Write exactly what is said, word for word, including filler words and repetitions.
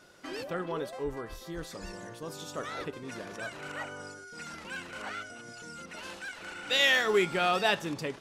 The third one is over here somewhere. So let's just start picking these guys up. There we go. That didn't take